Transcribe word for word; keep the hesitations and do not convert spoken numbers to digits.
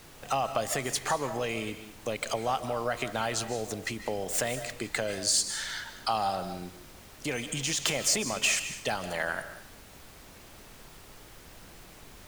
up, I think it's probably like a lot more recognizable than people think, because um, you know, you just can't see much down there.